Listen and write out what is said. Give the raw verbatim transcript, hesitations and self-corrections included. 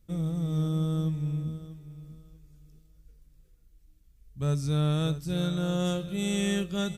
بزات الحقيقة